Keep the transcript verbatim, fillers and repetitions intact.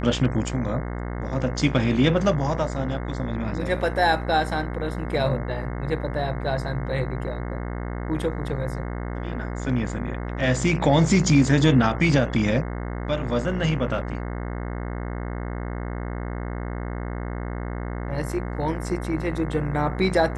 प्रश्न पूछूंगा। बहुत अच्छी पहेली है, मतलब बहुत आसान है, आपको समझ में आ मुझे जाएगा। पता है आपका आसान प्रश्न क्या होता है, मुझे पता है आपका आसान पहेली क्या होता है। पूछो पूछो वैसे। सुनिए ना, सुनिए सुनिए। ऐसी कौन सी चीज है जो नापी जाती है पर वजन नहीं बताती? ऐसी कौन सी चीज है जो जो नापी जाती